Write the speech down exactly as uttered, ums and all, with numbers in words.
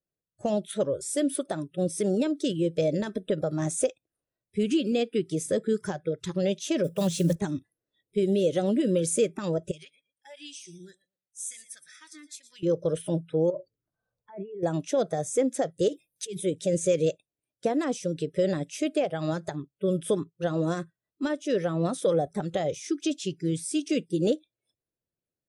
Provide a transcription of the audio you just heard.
공초로 샘수당 동심 냠기 예배 남부된바 마세 뷰리 네트워크 서큐 카도 작년 치로 동심부당 뷰미 랑류 멜세 당워테르 아리슈 샘첩 하장 치부 요구로 송토 아리 랑초다 샘첩데 기주 캔세레 갸나 슝기 변화 최대 랑와당 돈좀 랑와 마주 랑와 솔라 탐다 슈지 지구 시주디니